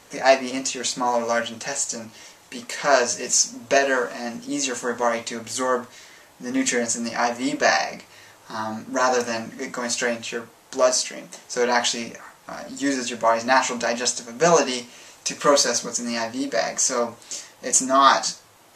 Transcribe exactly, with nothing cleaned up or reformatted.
the I V into your small or large intestine because it's better and easier for your body to absorb the nutrients in the I V bag um, rather than it going straight into your bloodstream. So it actually uh, uses your body's natural digestive ability to process what's in the I V bag. So it's not